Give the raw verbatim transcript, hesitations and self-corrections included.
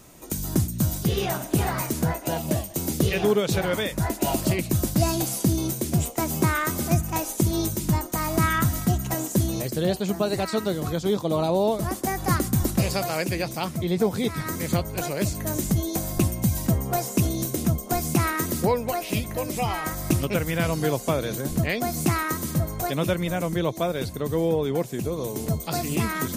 Qué duro es ser bebé. Sí. La historia de esto es un padre cachondo que cogió a su hijo, lo grabó. Exactamente, ya está. Y le hizo un hit. Eso, eso es. No terminaron bien los padres, ¿eh? ¿Eh? Que no terminaron bien los padres. Creo que hubo divorcio y todo. ¿Ah, sí?